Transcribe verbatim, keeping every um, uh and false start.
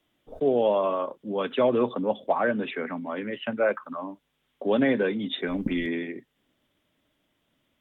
括我教的有很多华人的学生嘛，因为现在可能国内的疫情比